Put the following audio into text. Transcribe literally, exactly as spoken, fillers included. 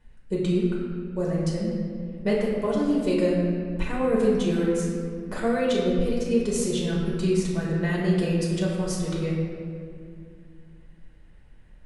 The Duke, Wellington, meant that bodily vigour, power of endurance, courage and rapidity of decision are produced by the manly games which are fostered here.